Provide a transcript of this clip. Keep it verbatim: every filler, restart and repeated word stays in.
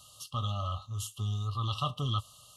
para este, relajarte de la